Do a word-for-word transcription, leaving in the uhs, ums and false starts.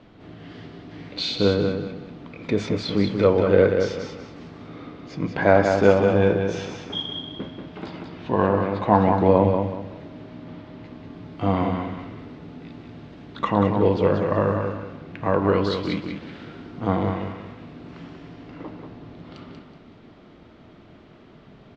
Should get some sweet double heads, some pastel heads for caramel glow. Um, caramel glows are, are, are real sweet. Um,